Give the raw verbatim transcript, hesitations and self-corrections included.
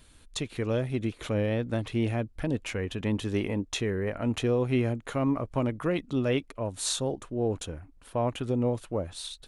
In particular, he declared that he had penetrated into the interior until he had come upon a great lake of salt water, far to the northwest.